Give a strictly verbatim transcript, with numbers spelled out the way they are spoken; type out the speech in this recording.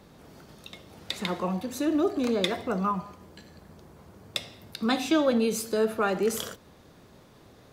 Xào còn chút xíu nước như vậy rất là ngon. Make sure when you stir fry this,